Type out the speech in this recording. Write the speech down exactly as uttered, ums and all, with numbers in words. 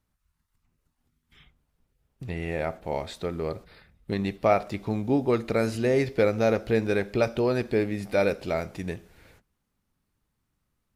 E a posto allora. Quindi parti con Google Translate per andare a prendere Platone per visitare Atlantide.